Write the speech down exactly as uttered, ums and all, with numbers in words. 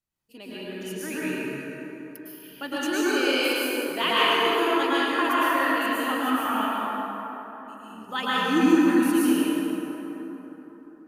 can agree to disagree. But the truth is that like that prosperity comes from like you producing it.